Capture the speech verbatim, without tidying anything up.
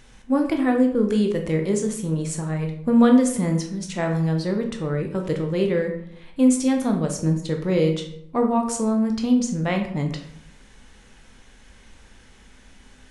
One can hardly believe that there is a seamy side when one descends from his travelling observatory a little later and stands on Westminster Bridge or walks along the Thames embankment.